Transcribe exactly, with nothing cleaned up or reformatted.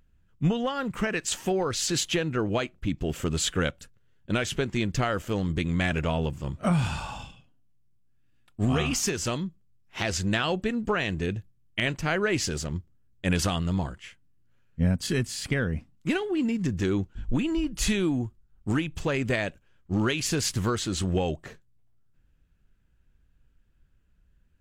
Mulan credits four cisgender white people for the script, and I spent the entire film being mad at all of them. Oh. Wow. Racism has now been branded anti-racism and is on the march. Yeah, it's it's scary. You know what we need to do? We need to replay that racist versus woke.